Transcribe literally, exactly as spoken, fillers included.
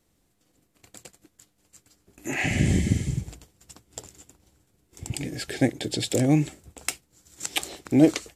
Get this connector to stay on. Nope,